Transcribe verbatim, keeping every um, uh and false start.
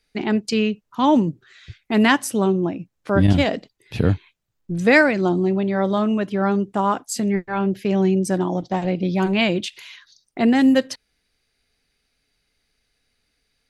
an empty home. And that's lonely for a yeah, kid. Sure. Very lonely when you're alone with your own thoughts and your own feelings and all of that at a young age. And then the